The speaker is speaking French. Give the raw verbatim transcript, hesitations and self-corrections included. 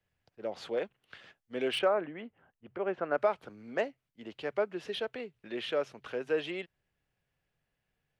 c'est leur souhait. Mais le chat, lui, il peut rester en appart, mais il est capable de s'échapper. Les chats sont très agiles.